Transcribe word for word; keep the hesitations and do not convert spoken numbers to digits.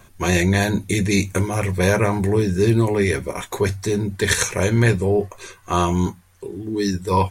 Mae angen iddi ymarfer am flwyddyn o leiaf ac wedyn dechrau meddwl am lwyddo.